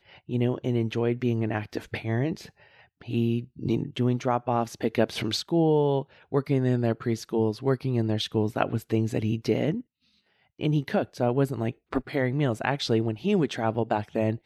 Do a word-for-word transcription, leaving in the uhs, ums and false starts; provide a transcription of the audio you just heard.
you know, and enjoyed being an active parent. He, you know, doing drop-offs, pickups from school, working in their preschools, working in their schools. That was things that he did. And he cooked. So I wasn't like preparing meals. Actually, when he would travel back then,